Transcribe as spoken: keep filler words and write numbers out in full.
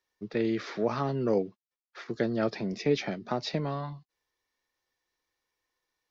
地府坑路附近有停車場泊車嗎